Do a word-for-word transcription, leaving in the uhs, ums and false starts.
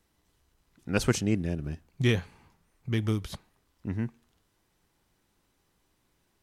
And that's what you need in anime. Yeah. Big boobs. Mm-hmm.